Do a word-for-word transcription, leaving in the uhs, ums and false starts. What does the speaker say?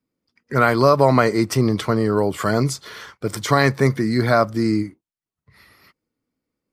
And I love all my eighteen and twenty year old friends, but to try and think that you have the